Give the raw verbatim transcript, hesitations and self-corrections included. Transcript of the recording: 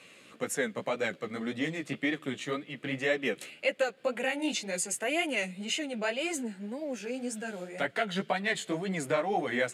Пациент попадает под наблюдение, теперь включен и предиабет. Это пограничное состояние, еще не болезнь, но уже и нездоровье. Так как же понять, что вы нездоровы и